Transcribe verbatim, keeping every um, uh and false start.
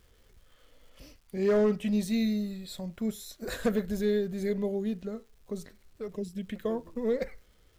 Et en Tunisie, ils sont tous avec des, des hémorroïdes, là, à cause, à cause du piquant. Ouais.